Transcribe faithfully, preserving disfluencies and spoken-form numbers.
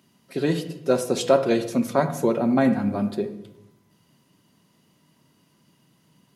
Gericht, das das Stadtrecht von Frankfurt am Main anwandte.